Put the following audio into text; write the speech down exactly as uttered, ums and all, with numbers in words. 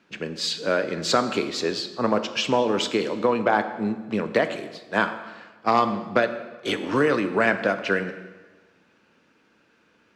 Uh, in some cases on a much smaller scale, going back, you know, decades now. Um, but it really ramped up during